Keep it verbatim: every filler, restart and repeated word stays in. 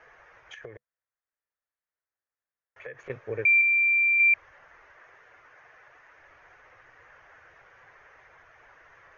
Plättchen wurde